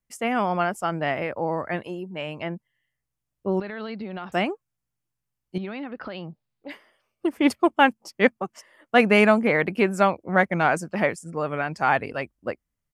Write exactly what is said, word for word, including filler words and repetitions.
stay home on a Sunday or an evening and literally do nothing. You don't even have to clean if you don't want to. Like, they don't care. The kids don't recognize if the house is a little bit untidy. Like, like